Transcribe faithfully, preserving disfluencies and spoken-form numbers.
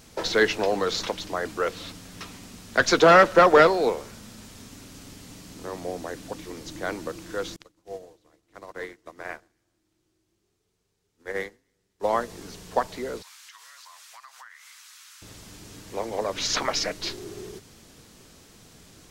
The station almost stops my breath. Exeter, farewell. No more my fortunes can but curse the cause. I cannot aid the man. May, Blois, Poitiers, and Tours are one away. Long all of Somerset.